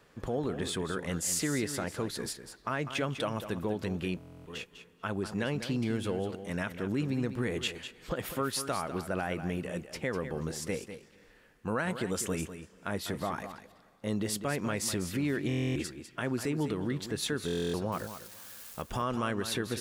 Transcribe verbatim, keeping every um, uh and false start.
bipolar disorder and serious psychosis, I jumped off the Golden Gate Bridge. I was nineteen years old, and after leaving the bridge, my first thought was that I had made a terrible mistake. Miraculously, I survived, and despite my severe injuries, I was able to reach the surface of the water. Upon my resurfacing,